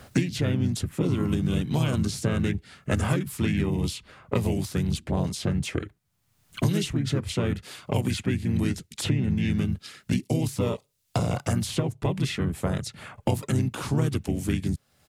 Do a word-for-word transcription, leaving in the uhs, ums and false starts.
each aiming to further illuminate my understanding, and hopefully yours, of all things plant-centric. On this week's episode, I'll be speaking with Tina Newman, the author uh, and self-publisher, in fact, of an incredible vegan